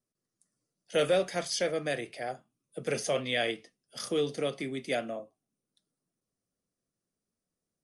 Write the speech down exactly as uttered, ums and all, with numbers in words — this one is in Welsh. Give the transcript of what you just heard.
Rhyfel Cartref America, y Brythoniaid, y Chwyldro Diwydiannol.